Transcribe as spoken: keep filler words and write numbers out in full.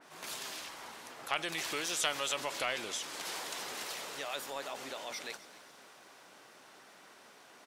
Kann dem nicht böse sein, weil es einfach geil ist. Ja, es war halt auch wieder Arschleck.